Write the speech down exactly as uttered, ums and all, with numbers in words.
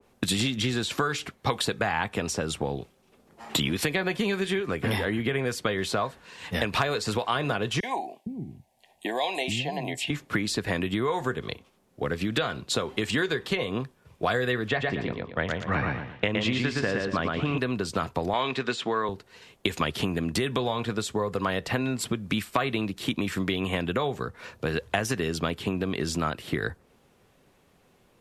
Jesus first pokes it back and says, well, do you think I'm the king of the Jews? Like, yeah. are you getting this by yourself? Yeah. And Pilate says, well, I'm not a Jew. Your own nation yeah. and your chief priests have handed you over to me. What have you done? So if you're their king, why are they rejecting you, right? Right. right. And, and Jesus, Jesus says, my kingdom does not belong to this world. If my kingdom did belong to this world, then my attendants would be fighting to keep me from being handed over. But as it is, my kingdom is not here.